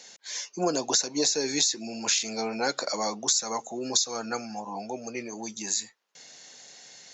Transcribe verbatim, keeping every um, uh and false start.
Iyo umuntu agusabye serivisi mu mushinga runaka aba agusaba kuwumusobanurira mu murongo munini uwugize.